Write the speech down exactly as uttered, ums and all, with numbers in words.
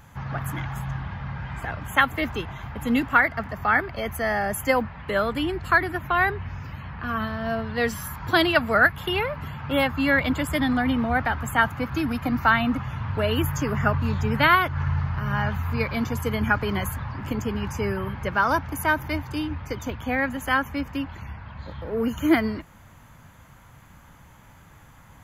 what's next. So South fifty, it's a new part of the farm. It's a still building part of the farm. Uh, there's plenty of work here. If you're interested in learning more about the South fifty, we can find ways to help you do that. Uh, if you're interested in helping us continue to develop the South fifty, to take care of the South fifty, we can